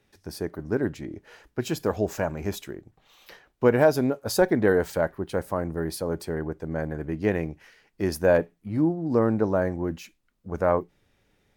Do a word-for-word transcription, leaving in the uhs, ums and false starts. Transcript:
the sacred liturgy, but just their whole family history. But it has a, a secondary effect, which I find very salutary with the men in the beginning, is that you learned a language without